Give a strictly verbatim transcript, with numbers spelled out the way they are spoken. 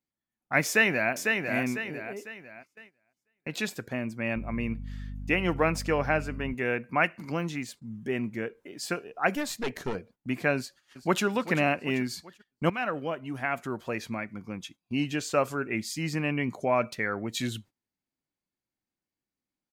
I say that, say that, say that, say that, say that. It just depends, man. I mean, Daniel Brunskill hasn't been good. Mike McGlinchey's been good. So I guess they could, because what you're looking at is no matter what, you have to replace Mike McGlinchey. He just suffered a season-ending quad tear, which is